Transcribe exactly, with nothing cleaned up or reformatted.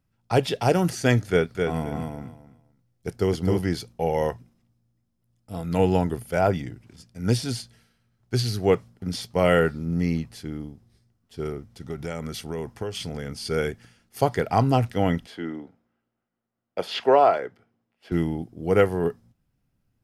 I, j- I don't think that that, um, that those movies are uh, no longer valued, and this is this is what inspired me to to to go down this road personally and say, fuck it, I'm not going to ascribe to whatever